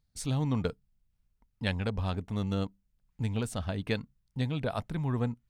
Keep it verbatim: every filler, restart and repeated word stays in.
സ്ലാവുന്നുണ്ട്. ഞങ്ങടെ ഭാഗത്തുനിന്ന് നിങ്ങളെ സഹായിക്കാൻ ഞങ്ങൾ രാത്രി മുഴുവൻ